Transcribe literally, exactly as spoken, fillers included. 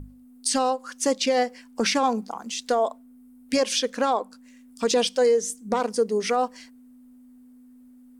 co chcecie osiągnąć. To pierwszy krok, chociaż to jest bardzo dużo,